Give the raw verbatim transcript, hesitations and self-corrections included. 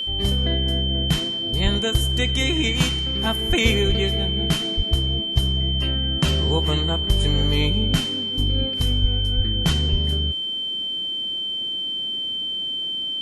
In the sticky heat, I feel you open up to me.